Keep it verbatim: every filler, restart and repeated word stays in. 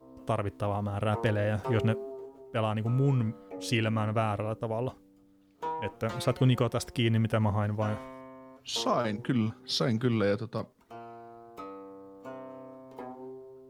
tarvittavaa määrää pelejä, jos ne pelaa niin kuin mun silmään väärällä tavalla. Että saatko Niko tästä kiinni, mitä mä hain vai? Sain kyllä, sain kyllä ja tota...